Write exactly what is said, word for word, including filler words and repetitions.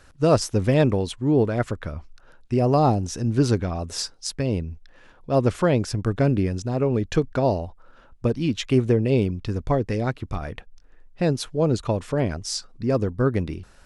Thus the Vandals ruled Africa, the Alans and Visigoths Spain, while the Franks and Burgundians not only took Gaul, but each gave their name to the part they occupied. Hence one is called France, the other Burgundy.